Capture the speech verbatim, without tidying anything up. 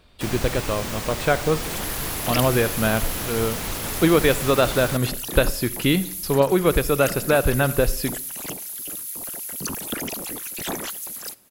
csütőteket a, a tagsághoz, hanem azért, mert ö, úgy volt, hogy ezt az adást lehet nem is tesszük ki. Szóval úgy volt, hogy ezt az adást ezt lehet, hogy nem tesszük